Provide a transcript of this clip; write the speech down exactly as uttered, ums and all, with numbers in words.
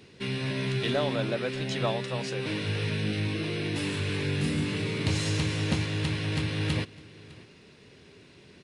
Et là on a la batterie qui va rentrer en scène.